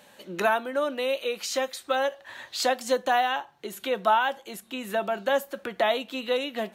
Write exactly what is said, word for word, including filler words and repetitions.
ग्रामीणों ने एक शख्स पर शक जताया। इसके बाद इसकी जबरदस्त पिटाई की गई।